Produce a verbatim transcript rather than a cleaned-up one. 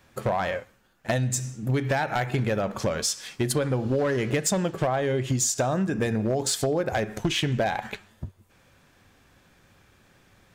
cryo. And with that, I can get up close. It's when the warrior gets on the cryo, he's stunned, then walks forward, I push him back.